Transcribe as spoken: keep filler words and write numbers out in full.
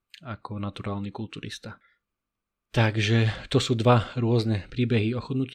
ako naturálny kulturista. Takže to sú dva rôzne príbehy o chudnutí.